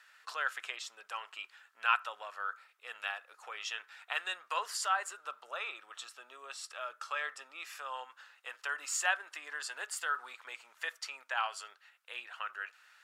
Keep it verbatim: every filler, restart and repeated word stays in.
Clarification, the donkey, not the lover in that equation. And then Both Sides of the Blade, which is the newest uh, Claire Denis film, in thirty-seven theaters in its third week, making fifteen thousand eight hundred